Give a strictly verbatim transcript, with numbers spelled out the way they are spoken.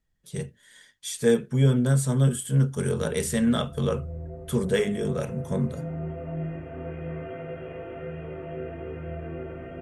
ki. İşte bu yönden sana üstünlük kuruyorlar. E seni ne yapıyorlar? Turda eliyorlar bu konuda.